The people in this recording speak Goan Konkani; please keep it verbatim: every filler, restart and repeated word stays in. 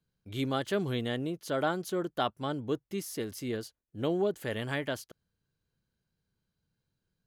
गिमाच्या म्हयन्यांनी चडांत चड तापमान बत्तीस सेल्सियस, णव्वद फॅरेनहाइट आसता.